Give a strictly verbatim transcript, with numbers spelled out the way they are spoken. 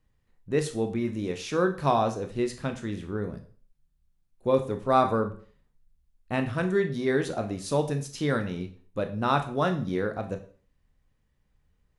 This will be the assured cause of his country's ruin. Quoth the proverb, "An hundred years of the Sultan's tyranny, but not one year of the